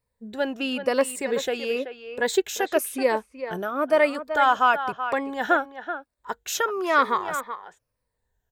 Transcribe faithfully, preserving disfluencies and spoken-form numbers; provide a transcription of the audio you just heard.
द्वन्द्विदलस्य विषये प्रशिक्षकस्य अनादरयुक्ताः टिप्पण्यः अक्षम्याः आसन्।